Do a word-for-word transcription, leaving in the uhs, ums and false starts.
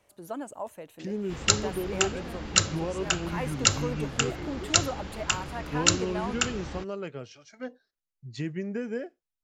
besonders auffällt, finde ich, dass er eben so diese preisgekrönte Hochkultur so am Theater kann, genau. Insanlarla karşılaşıyor ve cebinde de